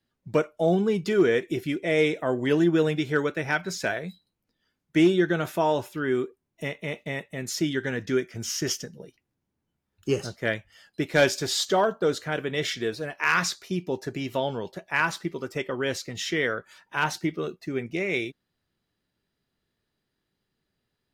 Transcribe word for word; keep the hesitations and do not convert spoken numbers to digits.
but only do it if you, A, are really willing to hear what they have to say. B, you're going to follow through, and, and, and C, you're going to do it consistently. Yes. Okay. Because to start those kind of initiatives and ask people to be vulnerable, to ask people to take a risk and share, ask people to engage,